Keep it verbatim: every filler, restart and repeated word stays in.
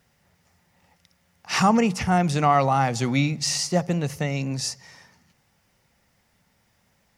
How many times in our lives are we step into things